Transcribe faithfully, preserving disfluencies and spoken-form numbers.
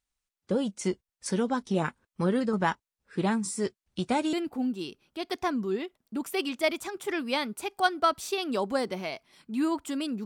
ドイツ、スロバキア、モルドバ, 프랑스, 이탈리아 공기, 깨끗한 물, 녹색 일자리 창출을 위한 채권법 시행 여부에 대해 뉴욕 주민